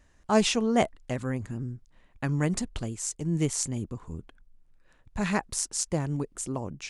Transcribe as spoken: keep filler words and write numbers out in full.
I shall let Everingham and rent a place in this neighbourhood, perhaps Stanwix Lodge.